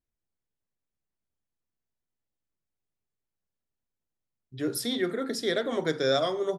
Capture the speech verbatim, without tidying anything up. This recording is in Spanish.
Yo, sí, yo creo que sí, era como que te daban unos